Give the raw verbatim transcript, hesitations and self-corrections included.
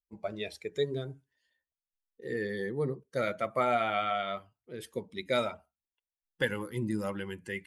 compañías que tengan. Eh, bueno, cada etapa es complicada, pero indudablemente hay